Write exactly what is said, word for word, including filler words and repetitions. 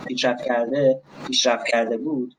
پیشرفت کرده پیشرفت کرده بود